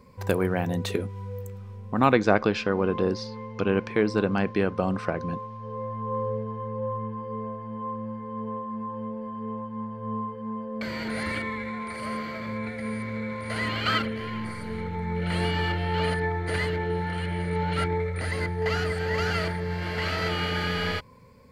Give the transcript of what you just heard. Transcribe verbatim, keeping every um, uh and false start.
that we ran into. We're not exactly sure what it is, but it appears that it might be a bone fragment.